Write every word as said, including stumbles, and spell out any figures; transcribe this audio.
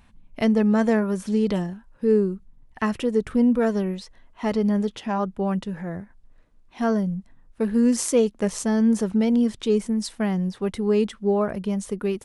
And their mother was Leda, who, after the twin brothers, had another child born to her, Helen, for whose sake the sons of many of Jason's friends were to wage war against the great